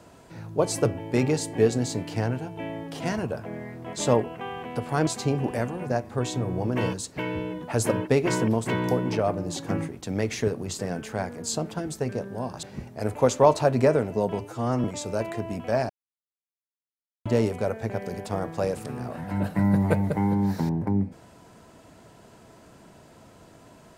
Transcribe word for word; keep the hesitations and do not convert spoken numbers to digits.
What's the biggest business in Canada? Canada. So the Prime Minister team, whoever that person or woman is, has the biggest and most important job in this country to make sure that we stay on track. And sometimes they get lost. And of course, we're all tied together in a global economy, so that could be bad. Every day you've got to pick up the guitar and play it for an hour.